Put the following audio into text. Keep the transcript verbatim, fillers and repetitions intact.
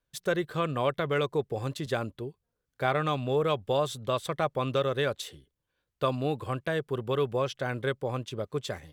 ତାରିଖ ନଅଟା ବେଳକୁ ପହଞ୍ଚିଯାଆନ୍ତୁ, କାରଣ ମୋର ବସ୍ ଦଶଟା ପନ୍ଦରରେ ଅଛି, ତ ମୁଁ ଘଣ୍ଟାଏ ପୂର୍ବରୁ ବସଷ୍ଟାଣ୍ଡରେ ପହଞ୍ଚିବାକୁ ଚାହେଁ ।